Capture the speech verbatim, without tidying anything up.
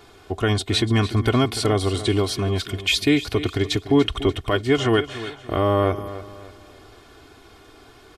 Украинский сегмент интернета сразу разделился на несколько частей. Кто-то критикует, кто-то поддерживает.